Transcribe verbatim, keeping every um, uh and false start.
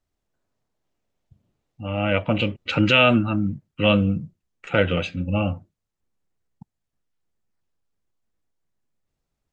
아, 약간 좀 잔잔한 그런 스타일 좋아하시는구나.